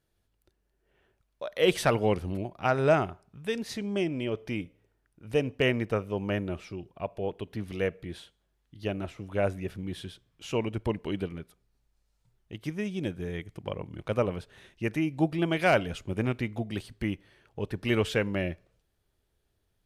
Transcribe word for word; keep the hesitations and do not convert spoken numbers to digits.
Έχεις αλγόριθμο, αλλά δεν σημαίνει ότι δεν παίρνει τα δεδομένα σου από το τι βλέπεις για να σου βγάζει διαφημίσεις σε όλο το υπόλοιπο ίντερνετ. Εκεί δεν γίνεται το παρόμοιο. Κατάλαβες. Γιατί η Google είναι μεγάλη, ας πούμε. Δεν είναι ότι η Google έχει πει ότι πλήρωσέ με